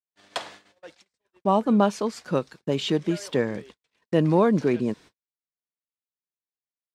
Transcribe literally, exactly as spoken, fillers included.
While the mussels cook, they should be stirred. Then more ingredients